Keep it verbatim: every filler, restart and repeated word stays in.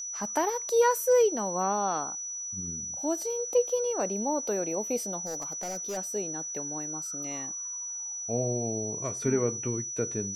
働きやすいのは、うん。個人的にはリモートよりオフィスの方が働きやすいなって思いますね。おー、あ、それはうん。どういった点で？